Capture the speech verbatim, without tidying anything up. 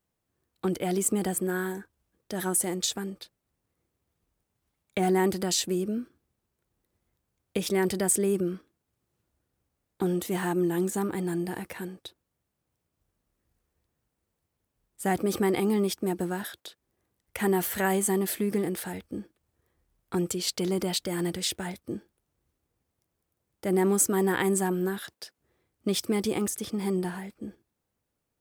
Und er ließ mir das nahe, daraus er entschwand. Er lernte das Schweben, ich lernte das Leben, und wir haben langsam einander erkannt. Seit mich mein Engel nicht mehr bewacht, kann er frei seine Flügel entfalten und die Stille der Sterne durchspalten. Denn er muss meiner einsamen Nacht nicht mehr die ängstlichen Hände halten.